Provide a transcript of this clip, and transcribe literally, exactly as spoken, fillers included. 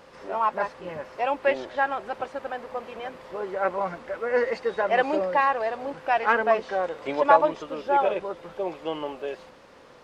Não há para aqui. Era um peixe que já não, desapareceu também do continente. Pois, ah, bom, estas era muito caro, era muito caro este era peixe. Muito caro. Chamavam-lhe esturjão. Por que não dão um nome desse?